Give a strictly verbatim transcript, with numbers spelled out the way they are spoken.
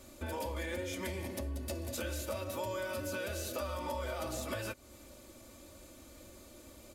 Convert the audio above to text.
Povieš mi, cesta tvoja, cesta moja, sme